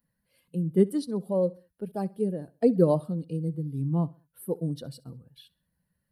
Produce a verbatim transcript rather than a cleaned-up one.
En dit is nogal partykeer 'n uitdaging en 'n dilemma vir ons as ouers.